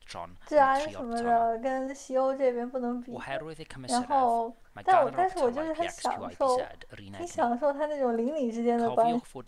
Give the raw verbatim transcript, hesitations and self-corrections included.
治安什么的跟西欧这边不能比。然后，但我但是我就是很享受，挺享受他那种邻里之间的关系。